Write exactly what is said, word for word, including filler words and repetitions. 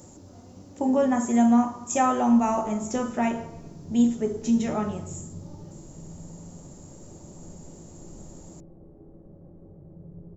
Punggol Nasi Lemak, Xiao Long Bao and Stir Fried Beef with Ginger Onions.